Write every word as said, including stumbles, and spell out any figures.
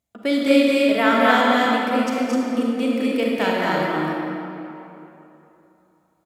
കപിൽ ദേവ് രാംലാൽ നിഖിഞ്ച് മുൻ Indian cricket താരമാണ്.